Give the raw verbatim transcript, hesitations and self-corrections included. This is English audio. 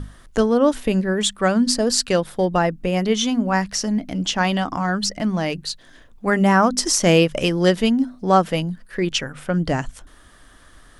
The little fingers, grown so skillful by bandaging waxen and china arms and legs, were now to save a living, loving creature from death.